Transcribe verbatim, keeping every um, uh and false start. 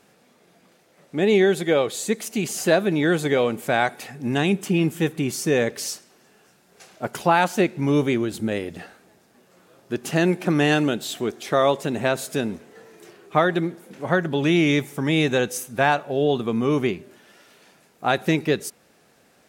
Many years ago, sixty-seven years ago, in fact, nineteen fifty-six, a classic movie was made, The Ten Commandments with Charlton Heston. Hard to, hard to believe for me that it's that old of a movie. I think it's